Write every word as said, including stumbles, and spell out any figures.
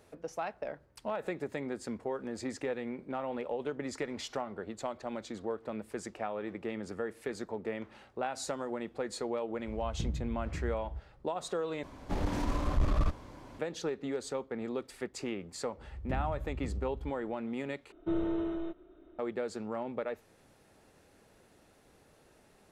the slack there? Well, I think the thing that's important is he's getting not only older, but he's getting stronger. He talked how much he's worked on the physicality. The game is a very physical game. Last summer when he played so well, winning Washington, Montreal, lost early. In Eventually at the U S Open, he looked fatigued. So now I think he's built more. He won Munich, how he does in Rome, but I